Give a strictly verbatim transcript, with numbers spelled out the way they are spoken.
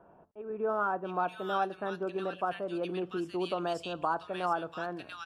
नई वीडियो में आज हम बात करने वाले फ्रेंड जो कि मेरे पास है रियलमी सी टू। तो मैं इसमें बात करने वाला फ्रेंड